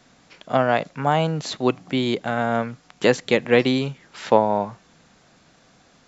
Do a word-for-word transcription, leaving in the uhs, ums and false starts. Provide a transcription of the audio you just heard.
All right, mine's would be um just get ready for